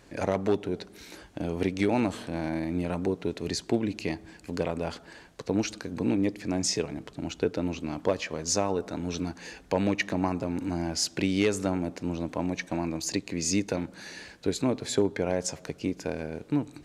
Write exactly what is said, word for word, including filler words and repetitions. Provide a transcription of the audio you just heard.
работают в регионах, не работают в республике, в городах, потому что как бы, ну, нет финансирования, потому что это нужно оплачивать зал, это нужно помочь командам с приездом, это нужно помочь командам с реквизитом. То есть, ну, это все упирается в какие-то, ну,